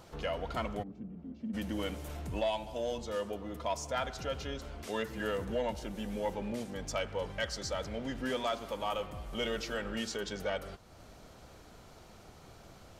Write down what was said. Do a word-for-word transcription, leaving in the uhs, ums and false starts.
Yeah, what kind of warm-up should you do? Should you be doing long holds or what we would call static stretches? Or if your warm-up should be more of a movement type of exercise? And what we've realized with a lot of literature and research is that